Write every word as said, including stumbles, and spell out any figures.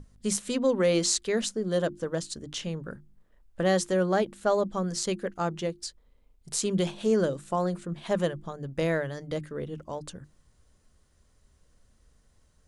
These feeble rays scarcely lit up the rest of the chamber, but as their light fell upon the sacred objects, it seemed a halo falling from heaven upon the bare and undecorated altar.